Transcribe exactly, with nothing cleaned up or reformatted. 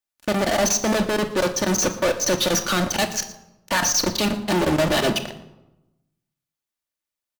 from the estimable built-in support such as context, task switching, and window management.